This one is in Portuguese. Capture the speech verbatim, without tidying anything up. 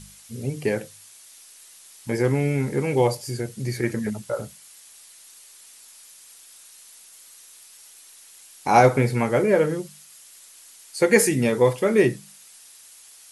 Nem quero. Mas eu não, eu não gosto disso, disso aí também, não, cara. Ah, eu conheço uma galera, viu? Só que assim, é igual eu te falei.